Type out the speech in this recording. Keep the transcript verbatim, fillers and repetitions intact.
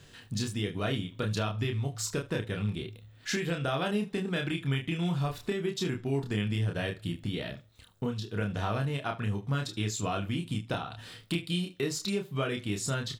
ਜਿਸ ਦੀ ਅਗਵਾਈ ਪੰਜਾਬ ਦੇ ਮੁੱਖ ਸਕੱਤਰ ਕਰਨਗੇ। श्री रंधावा ने तीन मैंबरी कमेटी ਨੂੰ ਹਫ਼ਤੇ ਵਿੱਚ ਰਿਪੋਰਟ ਦੇਣ ਦੀ ਹਦਾਇਤ ਕੀਤੀ ਹੈ। ਉਂਝ ਰੰਧਾਵਾ ਨੇ ਆਪਣੇ ਹੁਕਮਾਂ 'ਚ ਇਹ ਸਵਾਲ ਵੀ ਕੀਤਾ ਕਿ ਕੀ ਐਸ ਟੀ ਐਫ ਵਾਲੇ ਕੇਸਾਂ 'ਚ